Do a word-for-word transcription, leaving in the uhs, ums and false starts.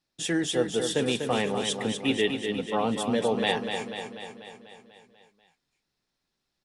Losers of the semifinals competed in the bronze medal match.